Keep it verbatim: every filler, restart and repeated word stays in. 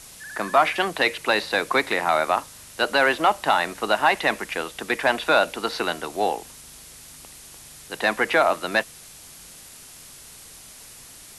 Combustion takes place so quickly, however, that there is not time for the high temperatures to be transferred to the cylinder wall. The temperature of the metal